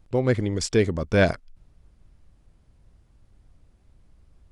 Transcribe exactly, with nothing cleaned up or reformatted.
Don't make any mistake about that.